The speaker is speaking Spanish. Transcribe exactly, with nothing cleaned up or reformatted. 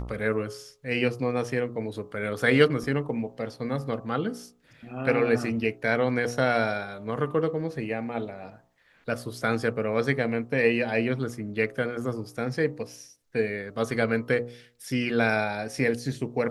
superhéroes. Ellos no nacieron como superhéroes. O sea, ellos nacieron como personas normales, pero les Ah, inyectaron esa, no recuerdo cómo se llama la, la sustancia, pero básicamente ella- a ellos les inyectan esa sustancia y pues eh, básicamente si la, si el, si su cuerpo